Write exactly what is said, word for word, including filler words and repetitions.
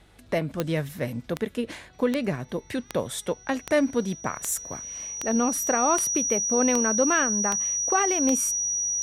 tempo di Avvento, perché collegato piuttosto al tempo di Pasqua. La nostra ospite pone una domanda: quale messaggio